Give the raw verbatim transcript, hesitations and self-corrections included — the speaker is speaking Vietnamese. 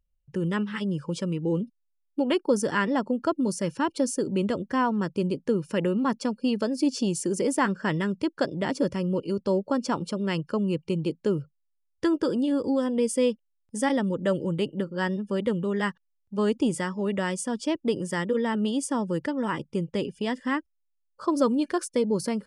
từ năm hai nghìn không trăm mười bốn. Mục đích của dự án là cung cấp một giải pháp cho sự biến động cao mà tiền điện tử phải đối mặt trong khi vẫn duy trì sự dễ dàng. Khả năng tiếp cận đã trở thành một yếu tố quan trọng trong ngành công nghiệp tiền điện tử. Tương tự như u ét đê xê, gi a i là một đồng ổn định được gắn với đồng đô la, với tỷ giá hối đoái sao chép định giá đô la Mỹ so với các loại tiền tệ fiat khác. Không giống như các stablecoin